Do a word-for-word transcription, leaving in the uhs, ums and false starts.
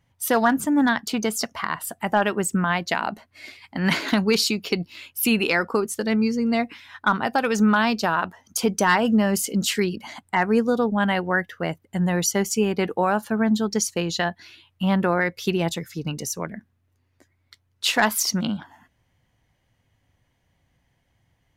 So once in the not too distant past, I thought it was my job, and I wish you could see the air quotes that I'm using there. Um, I thought it was my job to diagnose and treat every little one I worked with and their associated oropharyngeal dysphagia and or pediatric feeding disorder. Trust me.